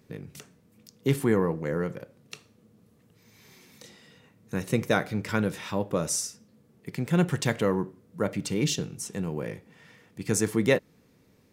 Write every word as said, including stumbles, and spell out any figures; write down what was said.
if we are aware of it. And I think that can kind of help us, it can kind of protect our reputations in a way. Because if we get